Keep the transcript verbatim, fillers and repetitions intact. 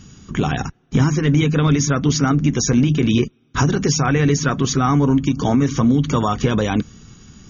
लाया। यहाँ से नबी अकरम अलैहिस्सलाम की तसल्ली के लिए हजरत सालेह अलैहिस्सलाम और उनकी कौम समूद का वाकया बयान